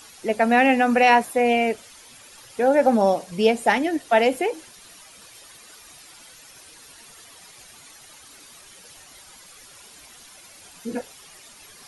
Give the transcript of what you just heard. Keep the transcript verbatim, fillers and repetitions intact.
Le cambiaron el nombre hace, creo que como diez años, me parece.